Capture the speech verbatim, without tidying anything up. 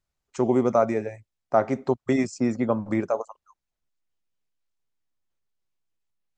बच्चों को भी बता दिया जाए, ताकि तुम भी इस चीज की गंभीरता को समझो।